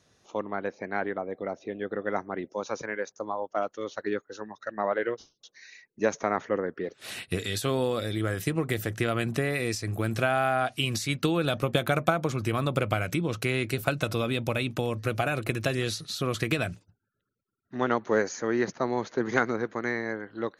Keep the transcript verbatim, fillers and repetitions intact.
forma el escenario, la decoración. Yo creo que las mariposas en el estómago para todos aquellos que somos carnavaleros ya están a flor de piel. Eso le iba a decir porque efectivamente se encuentra in situ en la propia carpa, pues ultimando preparativos. ¿Qué, qué falta todavía por ahí por preparar? ¿Qué detalles son los que quedan? Bueno, pues hoy estamos terminando de poner lo